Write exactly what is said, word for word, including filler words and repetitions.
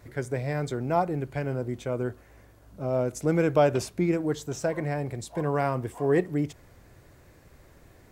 because the hands are not independent of each other. Uh, it's limited by the speed at which the second hand can spin around before it reaches.